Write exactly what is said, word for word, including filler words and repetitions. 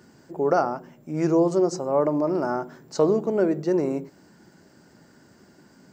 కూడా ఈ రోజున చదవడం వలన చదువుకున్న విద్యని